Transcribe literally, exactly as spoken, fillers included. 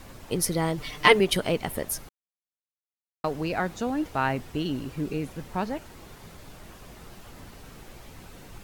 in Sudan and mutual aid efforts. We are joined by B, who is the project